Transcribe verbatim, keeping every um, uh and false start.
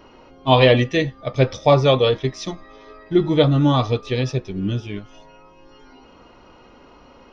En réalité, après trois heures de réflexion, le Gouvernement a retiré cette mesure.